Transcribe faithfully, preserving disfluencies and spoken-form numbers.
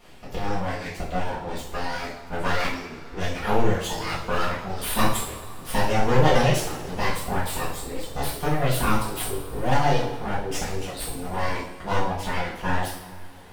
The only way they could do it was by providing like owners of that product with subsidy. So the elimination of export subsidies was going to result in some really important changes in the way global trade occurs.